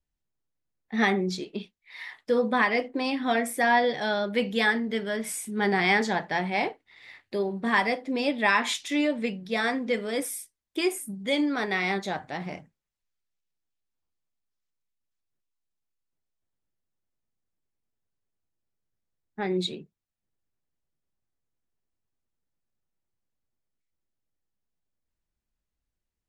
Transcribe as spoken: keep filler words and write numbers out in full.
हाँ जी। तो भारत में हर साल अ, विज्ञान दिवस मनाया जाता है। तो भारत में राष्ट्रीय विज्ञान दिवस किस दिन मनाया जाता है? हाँ जी।